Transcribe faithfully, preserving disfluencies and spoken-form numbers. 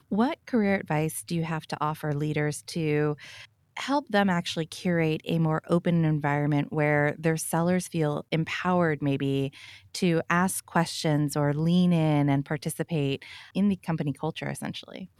What career advice do you have to offer leaders to help them actually curate a more open environment where their sellers feel empowered maybe to ask questions or lean in and participate in the company culture essentially?